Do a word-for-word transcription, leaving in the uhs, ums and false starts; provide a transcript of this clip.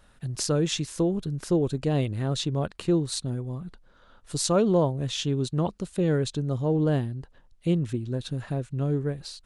And so she thought and thought again how she might kill Snow White, for so long as she was not the fairest in the whole land, envy let her have no rest.